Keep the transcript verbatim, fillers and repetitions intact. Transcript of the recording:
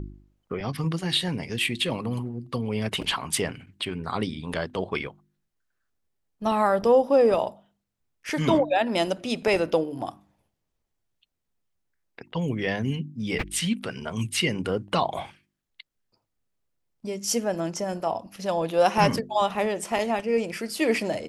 九阳分布在现在哪个区？这种动物动物应该挺常见的，就哪里应该都会有。哪儿都会有，是动物嗯，园里面的必备的动物吗？动物园也基本能见得到。也基本能见得到。不行，我觉得还最嗯，重要的还是猜一下这个影视剧是哪